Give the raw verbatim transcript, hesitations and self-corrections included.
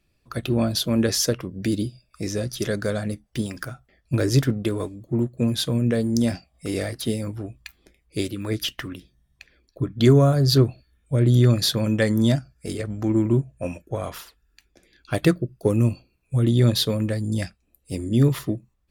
wakati wa nsonda ssatu bbiri eza kiragala ne ppinka nga zitudde waggulu ku nsonda nnya eya kyenvu erimu ekituli. Ku ddyo waazo waliyo nsonda nnya eya bbululu omukwafu ate ku kkono waliyo nsonda nnya emmyufu.